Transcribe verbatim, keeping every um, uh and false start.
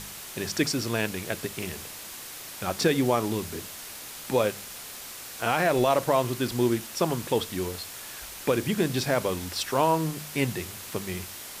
and it sticks its landing at the end. And I'll tell you why in a little bit. But I had a lot of problems with this movie, some of them close to yours. But if you can just have a strong ending for me,